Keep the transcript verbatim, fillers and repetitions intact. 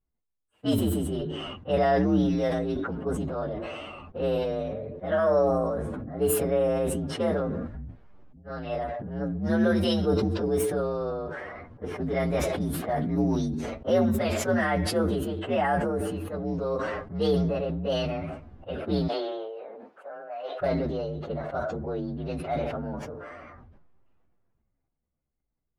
Sì, sì, sì, sì, era lui il, il compositore. Eh, però, ad essere sincero, non era, non, non lo ritengo tutto questo, questo grande artista. Lui è un personaggio che si è creato e si è saputo vendere bene e quindi insomma, è quello che, che l'ha fatto poi diventare famoso.